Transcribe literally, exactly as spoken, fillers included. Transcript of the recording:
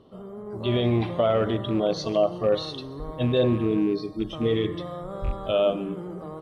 giving priority to my salah first and then doing music, which made it um,